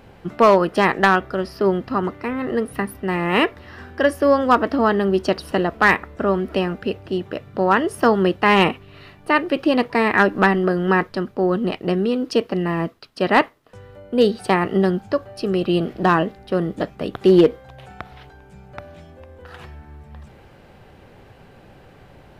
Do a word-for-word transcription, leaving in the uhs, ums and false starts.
bộ trả đo cơ xuồng thọ một cá nâng sát ná cơ xuồng qua bạch thua nâng vị chất sả lập bạ prom tèng phiệt kỳ bẹ bón sâu mấy tà chát với thiên ca ao bàn mừng mặt trong pù nẹ để miên chết tà chả rắt nỉ chá nâng túc chi mì riêng đỏ chôn đợt tẩy tiệt